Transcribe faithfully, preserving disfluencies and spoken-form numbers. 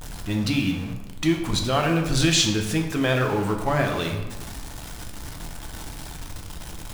Indeed, Duke was not in a position to think the matter over quietly.